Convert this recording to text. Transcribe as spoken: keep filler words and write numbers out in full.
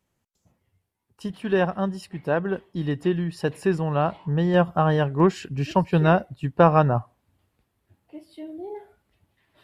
Titulaire indiscutable, il est élu cette saison-là meilleur arrière gauche du championnat du Paraná.